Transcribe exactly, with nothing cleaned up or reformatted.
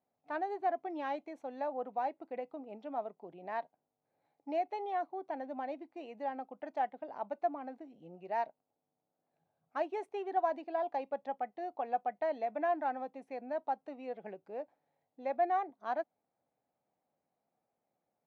தனது தரப்பு நியாயத்தை சொல்ல ஒரு வாய்ப்பு கிடைக்கும் என்றும் அவர் கூறினார். நேதன்யாகு தனது மனைவிக்கு எதிரான குற்றச்சாட்டுகள் அபத்தமானது என்கிறார். ஐ எஸ் தீவிரவாதிகளால் கைப்பற்றப்பட்டு கொல்லப்பட்ட லெபனான் இராணுவத்தை சேர்ந்த பத்து வீரர்களுக்கு லெபனான் அரசு